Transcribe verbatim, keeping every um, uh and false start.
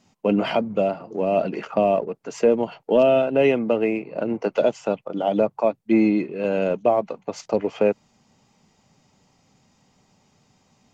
والمحبة والإخاء والتسامح، ولا ينبغي أن تتأثر العلاقات ببعض التصرفات